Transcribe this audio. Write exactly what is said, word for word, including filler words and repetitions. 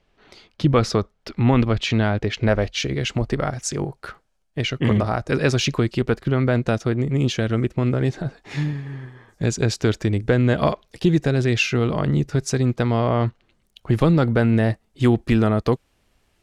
kibaszott, mondva csinált és nevetséges motivációk. És akkor mm. na hát, ez, ez a Sikoly képlet különben, tehát hogy nincs erről mit mondani, tehát ez, ez történik benne. A kivitelezésről annyit, hogy szerintem a, hogy vannak benne jó pillanatok,